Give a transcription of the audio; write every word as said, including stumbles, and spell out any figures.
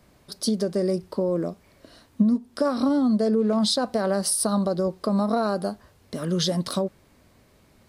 Sortida dell'eicolo, nu carranda e lu lancià per la samba do camarada, per lu gentrau.